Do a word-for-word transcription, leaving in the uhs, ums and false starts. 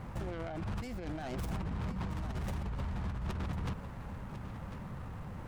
These are nice.